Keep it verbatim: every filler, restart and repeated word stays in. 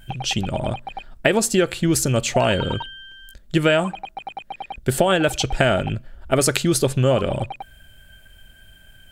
China. I was the accused in a trial. You were? Before I left Japan, I was accused of murder.